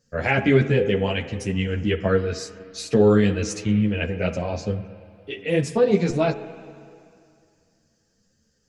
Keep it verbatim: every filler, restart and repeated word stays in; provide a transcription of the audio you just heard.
are happy with it. They want to continue and be a part of this story and this team. And I think that's awesome. And it's funny because last